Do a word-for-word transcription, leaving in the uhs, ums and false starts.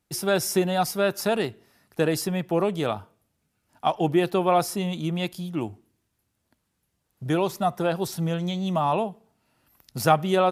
své syny a své dcery, které jsi mi porodila, a obětovala si jim je k jídlu. Bylo snad tvého smilnění málo? Zabíjela